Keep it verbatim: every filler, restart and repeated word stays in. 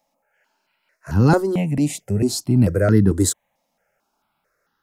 Hlavně když turisty nebrali do biskupu.